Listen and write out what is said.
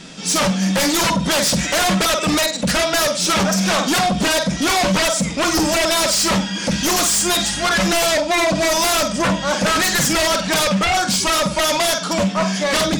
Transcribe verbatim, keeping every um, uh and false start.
So, and you're a bitch, and I'm about to make it come out, yo. Let's go. You're back, you're a bust when you run out, yo. You a snitch for the nine one one line group. Uh-huh. Niggas know I got birds trying to find my cool. Okay. Got me